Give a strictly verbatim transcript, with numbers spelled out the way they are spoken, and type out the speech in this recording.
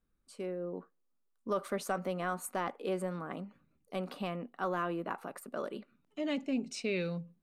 to look for something else that is in line and can allow you that flexibility. And I think too,